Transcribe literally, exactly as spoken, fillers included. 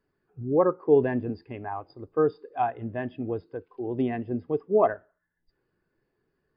water-cooled engines came out. So the first uh, invention was to cool the engines with water.